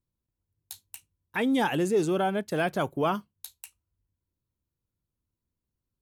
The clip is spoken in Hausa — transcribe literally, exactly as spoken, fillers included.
Anya Ali zai zo ranar Talata kuwa?